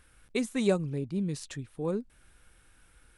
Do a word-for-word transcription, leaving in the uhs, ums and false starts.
Is the young lady Miss Trefoil?"